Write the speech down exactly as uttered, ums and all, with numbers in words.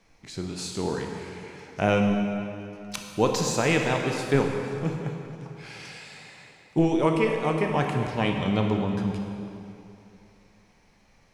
to the story. Um, what to say about this film? Well, I'll get, I'll get my complaint, my number one complaint.